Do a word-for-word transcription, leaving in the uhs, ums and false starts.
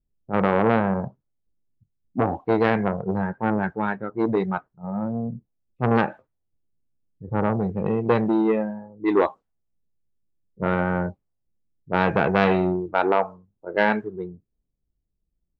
sau đó là bỏ cái gan vào, là qua là qua cho cái bề mặt nó săn lại. Sau đó mình sẽ đem đi đi luộc. và và dạ dày và lòng và gan thì mình